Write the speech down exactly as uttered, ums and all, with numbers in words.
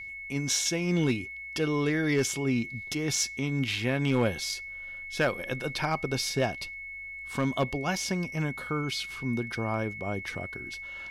insanely, deliriously disingenuous. So, at the top of the set, from a blessing and a curse from the drive-by truckers.